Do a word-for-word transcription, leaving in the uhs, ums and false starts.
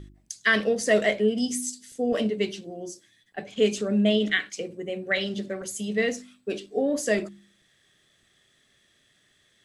And also at least four individuals appear to remain active within range of the receivers, which also